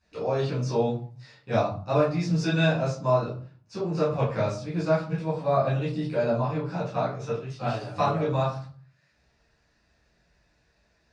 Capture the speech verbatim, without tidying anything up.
euch und so. Ja, aber in diesem Sinne erstmal zu unserem Podcast. Wie gesagt, Mittwoch war ein richtig geiler Mario Kart Tag. Es hat richtig Alter, Fun ja. gemacht.